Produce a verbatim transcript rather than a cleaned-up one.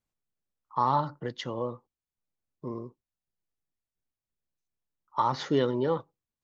아, 그렇죠. 음. 아, 수영요?